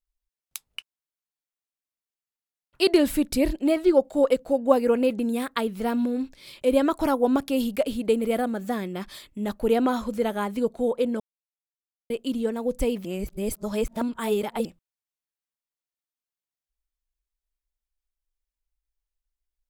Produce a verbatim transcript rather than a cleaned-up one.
Eid al-Fitr nĩ thigũkũ ĩkũngũagĩrwo nĩ ndini ya Aithĩramu ĩrĩa makoragwo makĩhinga ihinda-inĩ rĩa Ramadhan na kũrĩa mahũthĩraga thigũkũ ĩno irio na gũteithia